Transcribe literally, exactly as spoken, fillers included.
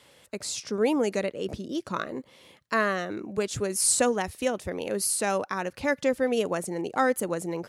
extremely good at A P Econ, um, which was so left field for me. It was so out of character for me. It wasn't in the arts. It wasn't in